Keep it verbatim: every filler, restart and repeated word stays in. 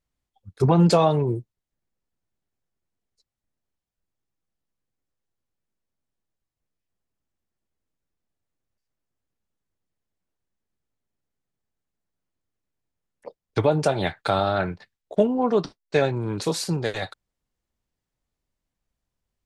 두반장, 두반장이 약간 콩으로 된 소스인데